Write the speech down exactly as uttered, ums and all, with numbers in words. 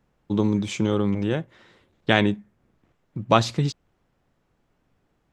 olduğumu düşünüyorum diye. Yani başka hiç